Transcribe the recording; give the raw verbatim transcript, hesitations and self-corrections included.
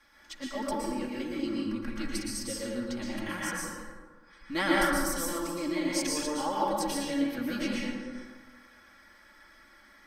which ultimately a baby will be produced instead of glutamic acid. Now, the cell's D N A stores all of its genetic information